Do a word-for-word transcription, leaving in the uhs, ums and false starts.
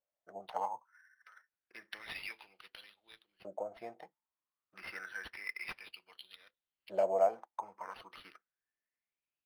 algún trabajo. Entonces yo como que también jugué con mi subconsciente, diciendo, ¿sabes qué? Esta es tu oportunidad laboral como para surgir.